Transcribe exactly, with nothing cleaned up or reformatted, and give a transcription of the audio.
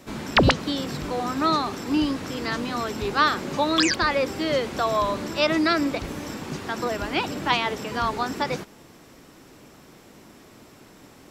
メキシコの人気な名字はゴンサレスとエルナンデス。例えばね、いっぱいあるけどゴンサレス